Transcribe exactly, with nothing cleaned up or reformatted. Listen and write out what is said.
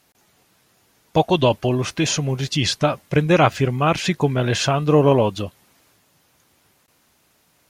Poco dopo lo stesso musicista prenderà a firmarsi come Alessandro Orologio.